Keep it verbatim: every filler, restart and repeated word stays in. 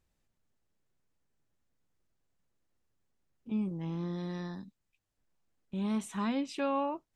いいね。えー最初